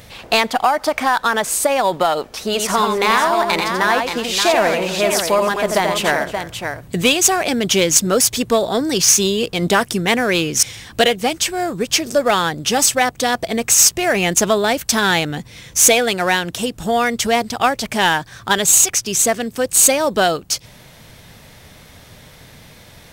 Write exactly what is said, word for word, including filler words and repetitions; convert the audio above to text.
Antarctica on a sailboat. He's, He's home, home now, and tonight he's sharing his four-month adventure. These are images most people only see in documentaries, but adventurer Richard Leron just wrapped up an experience of a lifetime, sailing around Cape Horn to Antarctica on a sixty-seven foot sailboat.